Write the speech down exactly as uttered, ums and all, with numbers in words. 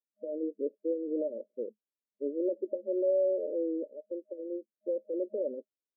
Chinese restaurant গুলো আছে এগুলো কি তাহলে এই আসল চাইনিজ চলে তো অনেক